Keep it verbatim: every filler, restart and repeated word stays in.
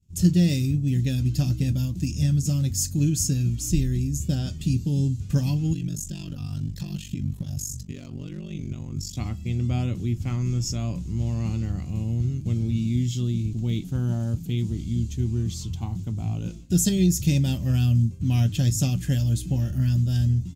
Today, we are going to be talking about the Amazon exclusive series that people probably missed out on, Costume Quest. Yeah, literally no one's talking about it. We found this out more on our own when we usually wait for our favorite YouTubers to talk about it. The series came out around March. I saw trailers for it around then.